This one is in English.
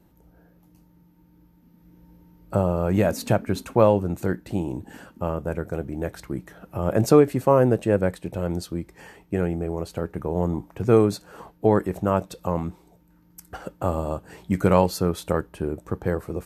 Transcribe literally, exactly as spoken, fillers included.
Uh, yeah, it's chapters twelve and thirteen uh, that are going to be next week. Uh, and so if you find that you have extra time this week, you know, you may want to start to go on to those. Or if not, um, uh, you could also start to prepare for the